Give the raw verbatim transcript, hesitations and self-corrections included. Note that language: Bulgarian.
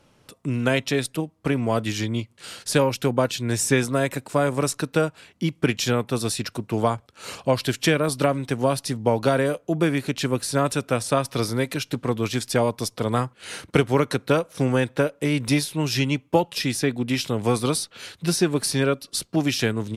най-често при млади жени. Все още обаче не се знае каква е връзката и причината за всичко това. Още вчера здравните власти в България обявиха, че вакцинацията с AstraZeneca ще продължи в цялата страна. Препоръката в момента е единствено жени под шейсет годишна възраст да се вакцинират с повишено внимание.